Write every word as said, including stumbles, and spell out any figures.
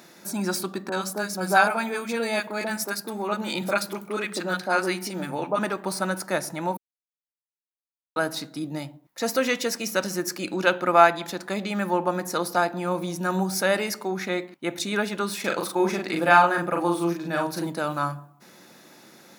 zastupitelstev jsme zároveň využili jako jeden z testů volební infrastruktury před nadcházejícími volbami do Poslanecké sněmovny celé tři týdny. Přestože Český statistický úřad provádí před každými volbami celostátního významu sérii zkoušek, je příležitost vše odzkoušet i v reálném provozu vždy neocenitelná.